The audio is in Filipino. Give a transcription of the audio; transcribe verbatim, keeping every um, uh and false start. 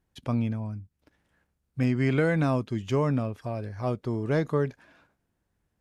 sa Panginoon. May we learn how to journal, Father, how to record